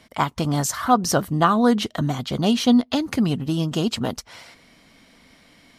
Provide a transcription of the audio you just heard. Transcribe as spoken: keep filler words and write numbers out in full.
acting as hubs of knowledge, imagination, and community engagement.